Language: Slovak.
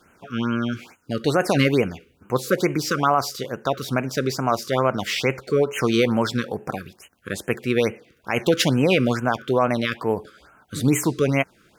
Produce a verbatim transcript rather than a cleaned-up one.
Mm, no to zatiaľ nevieme. V podstate by sa mala, táto smernica by sa mala vzťahovať na všetko, čo je možné opraviť. Respektíve aj to, čo nie je možné aktuálne nejako zmysluplne